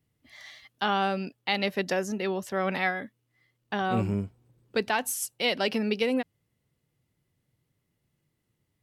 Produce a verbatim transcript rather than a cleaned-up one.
Um, and if it doesn't, it will throw an error. Um, mm-hmm. But that's it. Like in the beginning,